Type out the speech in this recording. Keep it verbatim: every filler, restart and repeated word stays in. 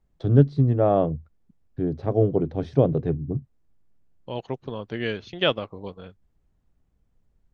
전 여친이랑 그 자고 온 거를 더 싫어한다 대부분. 어, 그렇구나. 되게 신기하다, 그거는.